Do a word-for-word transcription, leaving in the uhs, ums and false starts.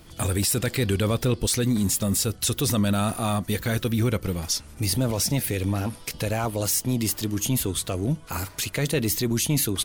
Ale vy jste také dodavatel poslední instance. Co to znamená a jaká je to výhoda pro vás? My jsme vlastně firma, která vlastní distribuční soustavu a při každé distribuční soustavě